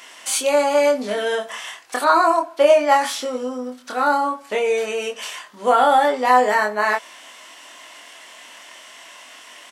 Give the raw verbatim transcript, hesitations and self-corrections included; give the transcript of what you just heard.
Sienne, trempez la soupe, trempez, voilà la main.